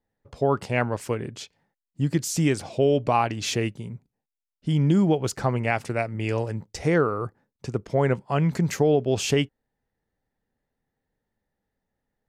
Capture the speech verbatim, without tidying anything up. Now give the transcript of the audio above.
Poor camera footage. You could see his whole body shaking. He knew what was coming after that meal in terror to the point of uncontrollable shaking.